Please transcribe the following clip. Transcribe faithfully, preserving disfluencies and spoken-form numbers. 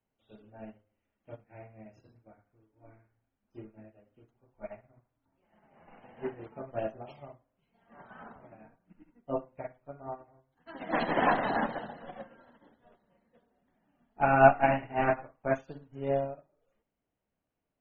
Sự này trong hai ngày sinh hoạt vừa qua, chiều nay đại chúng có khỏe không? Quý vị có mệt lắm không? À, tôm canh có no không? uh, I have a question here.